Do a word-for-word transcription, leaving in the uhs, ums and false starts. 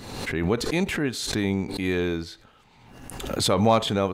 What's interesting is, so I'm watching Elvis